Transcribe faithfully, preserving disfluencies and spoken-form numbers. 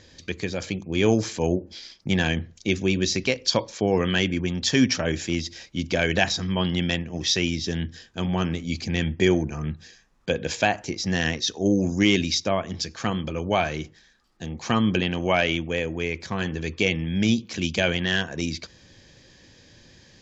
because I think we all thought, you know, if we was to get top four and maybe win two trophies, you'd go, that's a monumental season and one that you can then build on. But the fact it's now, it's all really starting to crumble away and crumble in a way where we're kind of, again, meekly going out of these